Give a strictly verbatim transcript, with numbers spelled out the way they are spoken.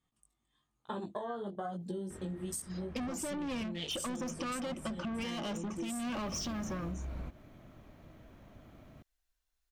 I'm all about those invisible In the same year, she also started a career as a singer of chansons.